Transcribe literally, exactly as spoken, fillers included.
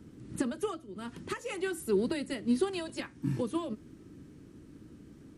怎么做主呢？他现在就死无对证。你说你有讲，我说我。